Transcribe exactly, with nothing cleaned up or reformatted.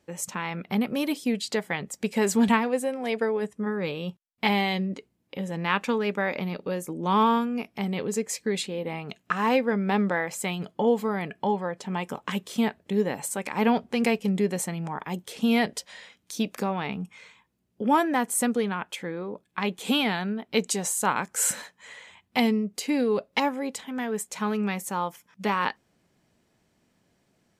this time, and it made a huge difference because when I was in labor with Marie, and it was a natural labor and it was long and it was excruciating, I remember saying over and over to Michael, I can't do this. Like, I don't think I can do this anymore. I can't keep going. One, that's simply not true. I can, it just sucks. And two, every time I was telling myself that